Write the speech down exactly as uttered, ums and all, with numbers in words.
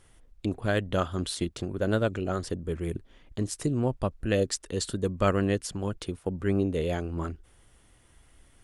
inquired Durham, sitting with another glance at Beryl, and still more perplexed as to the baronet's motive for bringing the young man.